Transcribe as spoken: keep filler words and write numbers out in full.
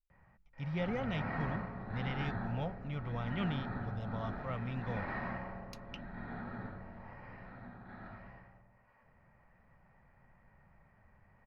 Iria rĩa Naikuru nĩ rĩrĩ ngumo nĩ ũndũ wa nyoni mũthemba wa flamingo.